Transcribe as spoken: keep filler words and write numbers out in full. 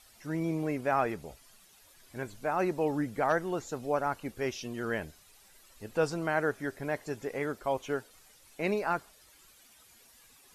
extremely valuable. And it's valuable regardless of what occupation you're in. It doesn't matter if you're connected to agriculture. Any